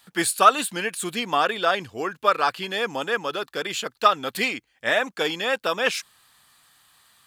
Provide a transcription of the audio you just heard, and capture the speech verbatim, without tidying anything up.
પિસ્તાલીસ મિનિટ સુધી મારી લાઈન હોલ્ડ પર રાખીને મને મદદ કરી શકતા નથી એમ કહીને તમે